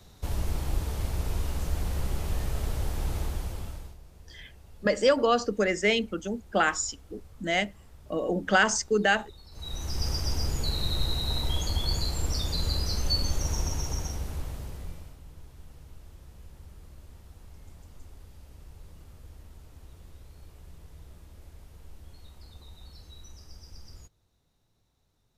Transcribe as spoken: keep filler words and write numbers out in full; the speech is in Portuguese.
Mas eu gosto, por exemplo, de um clássico, né? Um clássico da...